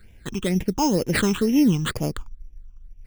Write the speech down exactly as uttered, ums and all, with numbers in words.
I began to bowl at the Social Unions Club.